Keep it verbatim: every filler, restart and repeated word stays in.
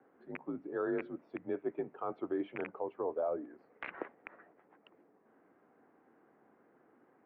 includes areas with significant conservation and cultural values.